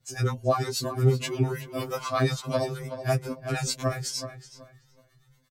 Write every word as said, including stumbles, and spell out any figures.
and acquire so many jewelry of the highest quality at the best price.